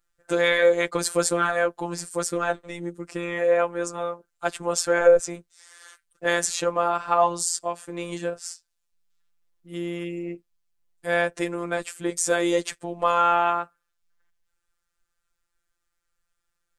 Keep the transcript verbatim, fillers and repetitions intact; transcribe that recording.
É, é como se fosse uma, é como se fosse um anime, porque é a mesma atmosfera, assim. É, se chama House of Ninjas. E é, tem no Netflix aí, é tipo uma.